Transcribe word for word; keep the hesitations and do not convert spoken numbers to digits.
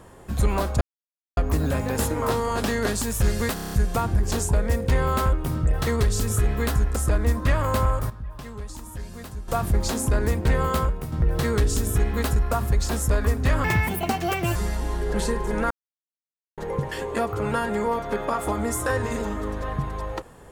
Too much I feel like this man. The way she sing with the back and she selling down. The way she sing with the selling down. The way she sing with the perfect she selling down. The way she sing with the perfect she selling down. Push it tonight. Your punani wallpaper for me selling.